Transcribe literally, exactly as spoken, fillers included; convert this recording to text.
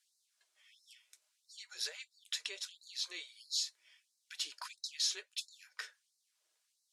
He was able to get on his knees, but he quickly slipped back.